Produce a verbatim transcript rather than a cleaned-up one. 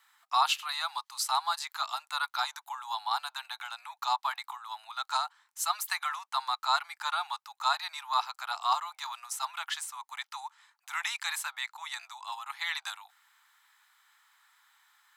ಆಶ್ರಯ ಮತ್ತು ಸಾಮಾಜಿಕ ಅಂತರ ಕಾಯ್ದುಕೊಳ್ಳುವ ಮಾನದಂಡಗಳನ್ನು ಕಾಪಾಡಿಕೊಳ್ಳುವ ಮೂಲಕ ಸಂಸ್ಥೆಗಳು ತಮ್ಮ ಕಾರ್ಮಿಕರ ಮತ್ತು ಕಾರ್ಯನಿರ್ವಾಹಕರ ಆರೋಗ್ಯವನ್ನು ಸಂರಕ್ಷಿಸುವ ಕುರಿತು ದೃಢೀಕರಿಸಬೇಕು ಎಂದು ಅವರು ಹೇಳಿದರು.